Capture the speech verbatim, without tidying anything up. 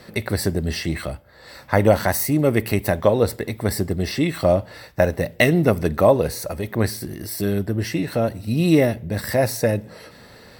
Ikvasa de Mashiach. Haidu achasima v'keita golus be'ikvasa de Mashiach, that at the end of the golus of Ikvasa de Mashiach, yeh bechesed